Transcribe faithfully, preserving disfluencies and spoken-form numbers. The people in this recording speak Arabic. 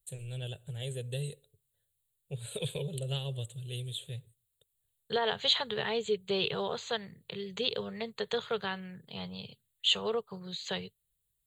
ان انا لا انا عايز اتضايق. ولا ده عبط ولا ايه؟ مش فاهم. لا لا، مفيش حد بيبقى عايز يتضايق. هو اصلا الضيق وان انت تخرج عن يعني شعورك وبالسيط.